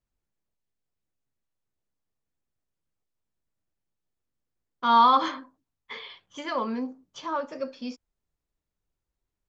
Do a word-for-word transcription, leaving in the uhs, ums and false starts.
哦，其实我们跳这个皮